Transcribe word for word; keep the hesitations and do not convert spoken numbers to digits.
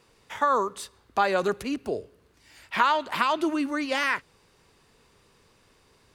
hurt by other people? How, how do we react?